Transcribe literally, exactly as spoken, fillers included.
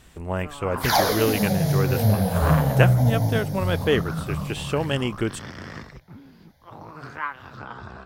in length, so I think you're really going to enjoy this one. Definitely up there. It's one of my favorites. There's just so many good